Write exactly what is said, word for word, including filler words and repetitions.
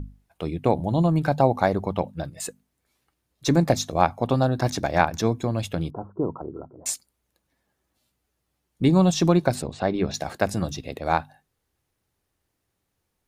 というと、物の見方を変えることなんです。自分たちとは異なる立場や状況の人に助けを借りるわけです。リンゴの搾りかすを再利用したふたつの事例では、